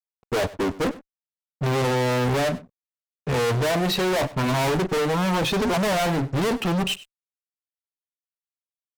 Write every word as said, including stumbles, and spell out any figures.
yaptıydı. Ee, yani, e, ben bir şey yapmam, aldık, oynamaya başladık ama yani bir türlü